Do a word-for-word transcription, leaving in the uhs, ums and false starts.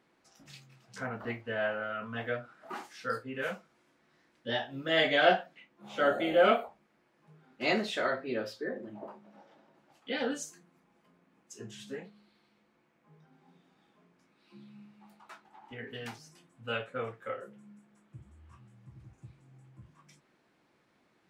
Kind of dig that uh, Mega Sharpedo. That Mega Sharpedo. And the Sharpedo Spirit Link. Yeah, this it's interesting. Here is the code card.